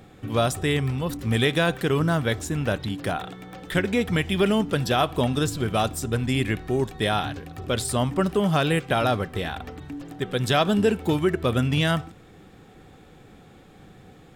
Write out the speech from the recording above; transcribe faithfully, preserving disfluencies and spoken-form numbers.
ਵਾਸਤੇ ਮੁਫਤ ਮਿਲੇਗਾ ਕਰੋਨਾ ਵੈਕਸੀਨ ਦਾ ਟੀਕਾ। ਖੜਗੇ ਕਮੇਟੀ ਵੱਲੋਂ ਪੰਜਾਬ ਕਾਂਗਰਸ ਵਿਵਾਦ ਸੰਬੰਧੀ ਰਿਪੋਰਟ ਤਿਆਰ, ਪਰ ਸੌਂਪਣ ਤੋਂ ਹਾਲੇ ਟਾਲਾ ਵੱਟਿਆ। ਤੇ ਪੰਜਾਬ ਅੰਦਰ ਕੋਵਿਡ ਪਾਬੰਦੀਆਂ